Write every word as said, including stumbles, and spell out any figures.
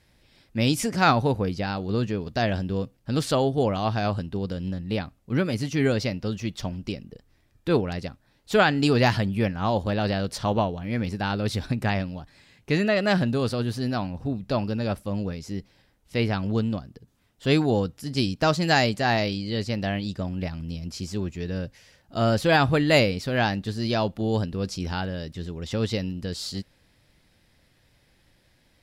每一次开完会回家，我都觉得我带了很多很多收获，然后还有很多的能量。我觉得每次去热线都是去充电的。对我来讲，虽然离我家很远，然后我回到家都超爆晚，因为每次大家都喜欢开很晚。可是那个那很多的时候，就是那种互动跟那个氛围是非常温暖的。所以我自己到现在在热线担任义工两年，其实我觉得，呃，虽然会累，虽然就是要播很多其他的，就是我的休闲的时。